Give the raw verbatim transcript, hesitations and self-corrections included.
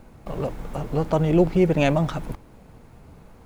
แล้วตอนนี้ลูกพี่เป็นไงบ้างครับ